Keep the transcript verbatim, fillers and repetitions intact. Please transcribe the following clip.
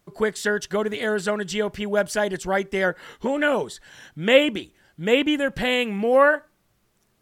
a quick search. Go to the Arizona G O P website. It's right there. Who knows? Maybe, maybe they're paying more